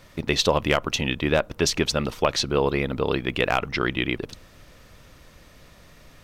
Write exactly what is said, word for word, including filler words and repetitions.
They still have the opportunity to do that, but this gives them the flexibility and ability to get out of jury duty.